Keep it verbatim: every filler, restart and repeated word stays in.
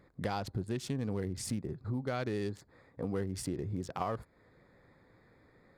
God's position and where he's seated, who God is and where he's seated. He's our